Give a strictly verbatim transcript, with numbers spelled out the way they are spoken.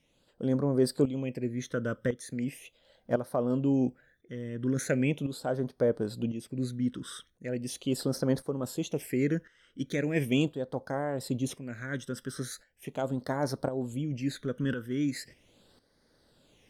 Eu lembro uma vez que eu li uma entrevista da Patti Smith, ela falando é, do lançamento do sergeant Pepper's, do disco dos Beatles. Ela disse que esse lançamento foi numa sexta-feira e que era um evento, ia tocar esse disco na rádio, então as pessoas ficavam em casa para ouvir o disco pela primeira vez.